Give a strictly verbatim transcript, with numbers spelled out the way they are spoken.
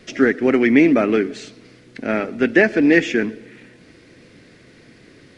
strict. What do we mean by loose? Uh, the definition